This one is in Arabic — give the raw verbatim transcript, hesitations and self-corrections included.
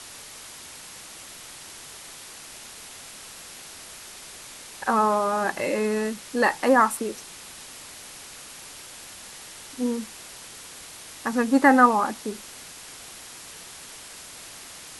اه إيه، لا، اي عصير. مم. عشان في تنوع اكيد.